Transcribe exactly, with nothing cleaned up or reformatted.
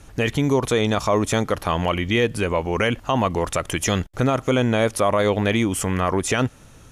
Ներքին գործերի նախարարության կրթահամալիրի հետ ձևավորել համագործակցություն։ Քննարկվել են նաև ծառայողների ուսումնառության